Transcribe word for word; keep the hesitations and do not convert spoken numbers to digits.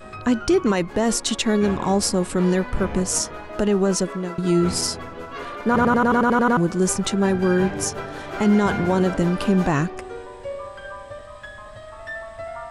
I did my best to turn them also from their purpose, but it was of no use. Not, not, not, not, not, not would listen to my words, and not one of them came back.